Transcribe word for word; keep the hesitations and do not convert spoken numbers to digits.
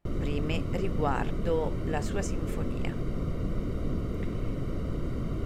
prime riguardo la sua sinfonia.